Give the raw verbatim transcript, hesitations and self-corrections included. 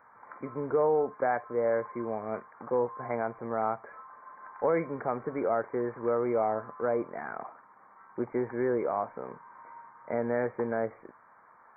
You can go back there if you want, go hang on some rocks, or you can come to the arches where we are right now, which is really awesome. And there's a nice